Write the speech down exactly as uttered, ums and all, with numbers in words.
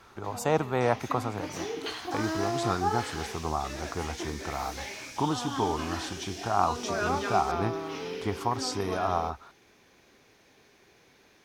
Serve a che cosa serve? E io prima cosa mi piace questa domanda, quella centrale. Come si pone una società occidentale che forse ha